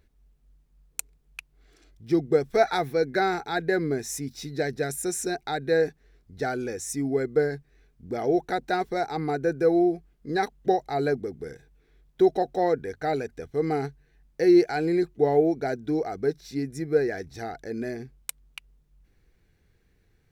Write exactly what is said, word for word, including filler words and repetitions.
Dzogbe ƒe ave gã aɖe me si tsidzadza sesẽ aɖe dza le si wɔe be gbeawo katã ƒe amadedewo nya kpɔ ale gbegbe. To kɔkɔ ɖeka le teƒe ma eye alilikpoawo gado abe tsie di be yeadza ene.